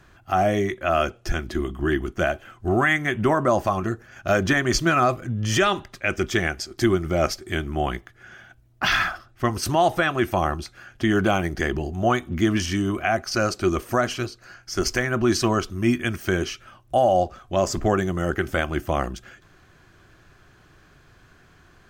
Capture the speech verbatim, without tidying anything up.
I uh, tend to agree with that. Ring doorbell founder uh, Jamie Sminoff jumped at the chance to invest in Moink. From small family farms to your dining table, Moink gives you access to the freshest, sustainably sourced meat and fish, all while supporting American family farms.